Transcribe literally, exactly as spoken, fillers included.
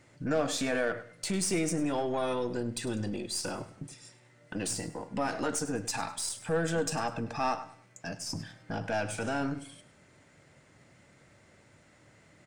No, she had her two stays in the old world and two in the new, so understandable. But let's look at the tops. Persia, top, and pop. That's not bad for them.